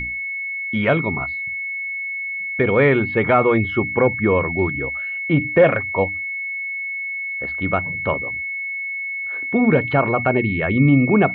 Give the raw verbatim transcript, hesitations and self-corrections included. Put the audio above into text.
y algo más. Pero él, cegado en su propio orgullo y terco, esquiva todo. Pura charlatanería y ninguna